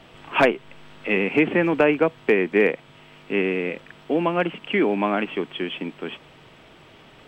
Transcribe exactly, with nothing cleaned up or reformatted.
はい、えー、平成の大合併で、えー、大曲市旧大曲市を中心とし